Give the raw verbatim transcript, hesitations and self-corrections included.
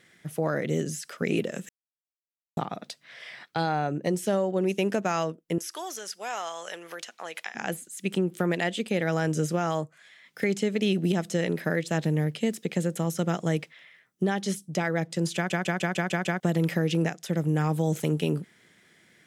Therefore, it is creative thought. Um, and so when we think about in schools as well, and we're t- like as speaking from an educator lens as well, creativity, we have to encourage that in our kids because it's also about like not just direct instruction, but encouraging that sort of novel thinking.